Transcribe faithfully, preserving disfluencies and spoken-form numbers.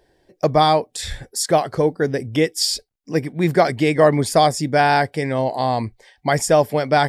about Scott Coker that gets, like, we've got Gegard Mousasi back, you know, um, myself went back